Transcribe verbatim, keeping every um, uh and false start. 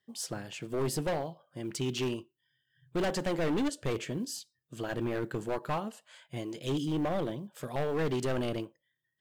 slash voice of all M T G. We'd like to thank our newest patrons, Vladimir Kavorkov and A E Marling, for already donating.